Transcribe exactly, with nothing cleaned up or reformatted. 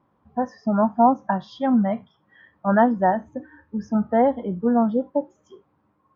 passe son enfance à Schirmeck, en Alsace, où son père est boulanger-pâtissier.